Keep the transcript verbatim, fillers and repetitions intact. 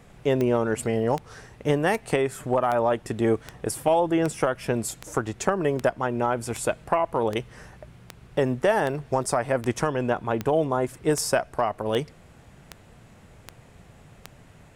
in the owner's manual. In that case, what I like to do is follow the instructions for determining that my knives are set properly. And then, once I have determined that my dull knife is set properly,